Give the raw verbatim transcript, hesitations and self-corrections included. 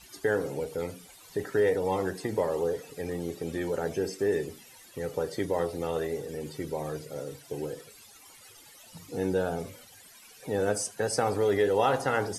experiment with them to create a longer two-bar lick, and then you can do what I just did. You know, play two bars of melody and then two bars of the lick. And, uh, you know, that's, that sounds really good. A lot of times it's